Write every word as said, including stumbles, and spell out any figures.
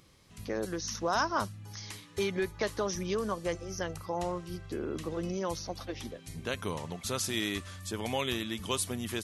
le soir. Et le quatorze juillet, on organise un grand vide-grenier en centre-ville. D'accord, donc ça c'est c'est vraiment les, les grosses manifestations